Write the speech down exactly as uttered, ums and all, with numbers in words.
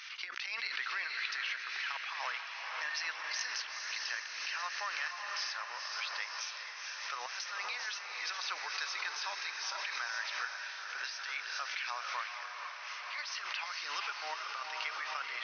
He obtained a degree in architecture from Cal Poly and is a licensed architect in California and several other states. For the last nine years, he's also worked as a consulting subject matter expert for the state of California. Here's him talking a little bit more about the Gateway Foundation.